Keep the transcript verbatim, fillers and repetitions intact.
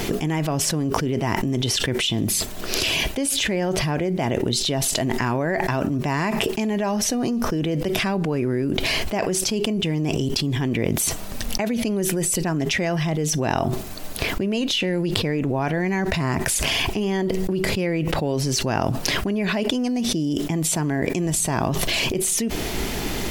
and I've also included that in the descriptions. This trail touted that it was just an hour out and back, and it also included the cowboy route that was taken during the eighteen hundreds. Everything was listed on the trailhead as well. We made sure we carried water in our packs, and we carried poles as well. When you're hiking in the heat and summer in the south, it's super